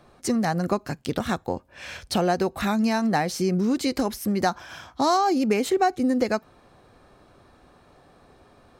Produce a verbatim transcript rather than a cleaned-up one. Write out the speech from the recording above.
나는 것 같기도 하고. 전라도 광양 날씨 무지 덥습니다. 아, 이 매실밭 있는 데가